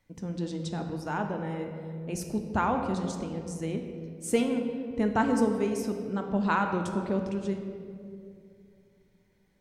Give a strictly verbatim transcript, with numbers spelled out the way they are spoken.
onde a gente é abusada, né? É escutar o que a gente tem a dizer, sem tentar resolver isso na porrada ou de qualquer outro jeito.